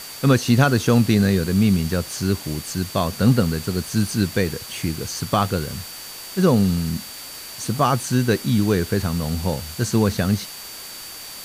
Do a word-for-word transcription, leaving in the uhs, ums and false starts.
那么其他的兄弟呢，有的命名叫知虎、知豹等等的这个只字辈的，取个十八个人，这种十八支的意味非常浓厚，这使我想起